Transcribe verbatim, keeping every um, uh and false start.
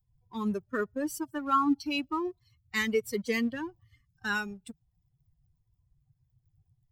on the purpose of the roundtable and its agenda. Um, to